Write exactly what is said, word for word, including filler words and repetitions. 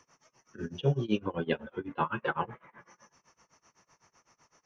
唔鍾意外人去打攪